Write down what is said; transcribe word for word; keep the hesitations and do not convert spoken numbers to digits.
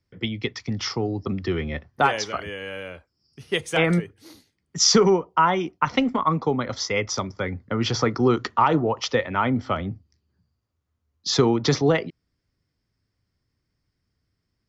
but you get to control them doing it. That's yeah, exactly, fine. Yeah, yeah, yeah. yeah exactly. Um, so I, I think my uncle might have said something. It was just like, look, I watched it and I'm fine. So just let